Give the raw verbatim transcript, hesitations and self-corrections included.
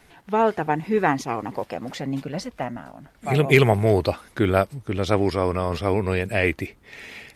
valtavan hyvän saunakokemuksen, niin kyllä se tämä on. Il, ilman muuta. Kyllä, kyllä savusauna on saunojen äiti.